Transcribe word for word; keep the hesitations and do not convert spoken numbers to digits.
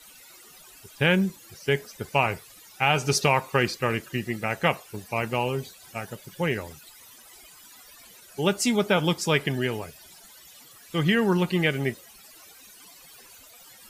to ten, to six, to five, as the stock price started creeping back up from five dollars back up to twenty dollars. Well, let's see what that looks like in real life. So here we're looking at an